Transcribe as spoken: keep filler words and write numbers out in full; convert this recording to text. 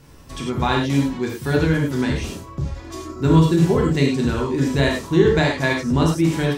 to provide you with further information. The most important thing to know is that clear backpacks must be transported